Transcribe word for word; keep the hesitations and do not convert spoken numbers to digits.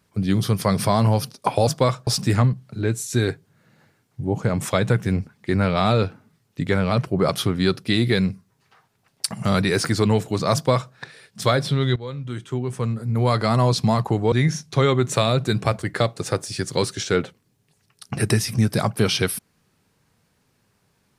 Und die Jungs von Frank Fahrenhorst-Horsbach, die haben letzte Woche am Freitag den General, die Generalprobe absolviert gegen äh, die S G Sonnenhof Groß Asbach. zwei zu null gewonnen durch Tore von Noah Garnaus, Marco Wollings. Teuer bezahlt, denn Patrick Kapp, das hat sich jetzt rausgestellt, der designierte Abwehrchef,